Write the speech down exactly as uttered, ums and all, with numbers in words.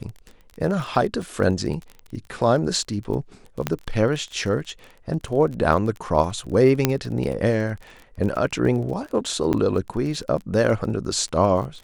In a height of frenzy, he climbed the steeple of the parish church and tore down the cross, waving it in the air and uttering wild soliloquies up there under the stars.